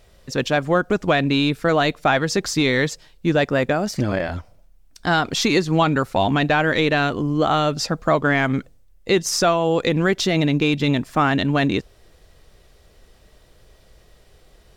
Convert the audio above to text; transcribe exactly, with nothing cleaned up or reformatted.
which I've worked with Wendy for like five or six years. You like Legos? Oh, yeah. Um, she is wonderful. My daughter, Ada, loves her program. It's so enriching and engaging and fun. And Wendy